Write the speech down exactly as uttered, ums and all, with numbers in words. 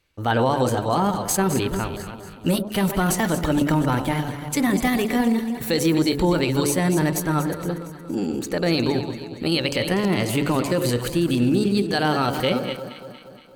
Valoir vos avoirs sans vous les prendre. Mais quand vous pensez à votre premier compte bancaire, tu sais, dans le temps à l'école, vous faisiez vos dépôts avec vos scènes dans la petite enveloppe, là. Hmm, c'était bien beau. Mais avec le temps, ce vieux compte-là vous a coûté des milliers de dollars en frais.